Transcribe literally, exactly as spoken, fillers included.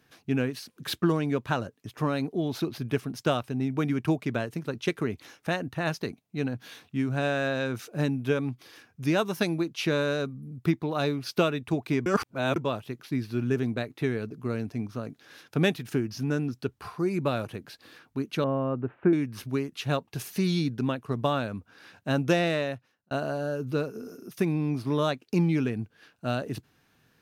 You know, it's exploring your palate. It's trying all sorts of different stuff. And when you were talking about it, things like chicory, fantastic. You know, you have, and um, the other thing which uh, people, I started talking about, uh, probiotics, these are the living bacteria that grow in things like fermented foods. And then there's the prebiotics, which are the foods which help to feed the microbiome. And they're uh, the things like inulin uh, is